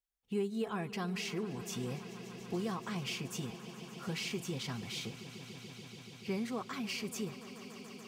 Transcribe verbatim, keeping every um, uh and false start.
约一二章十五节，不要爱世界和世界上的事。人若爱世界，